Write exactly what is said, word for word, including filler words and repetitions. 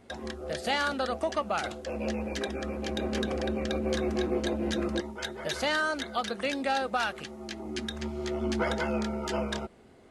The sound of the kookaburra. The sound of the dingo barking.